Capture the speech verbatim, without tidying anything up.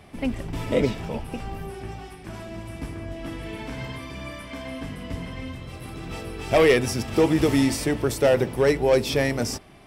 I think so. Maybe. Cool. Oh yeah, this is W W E superstar, the Great White Sheamus.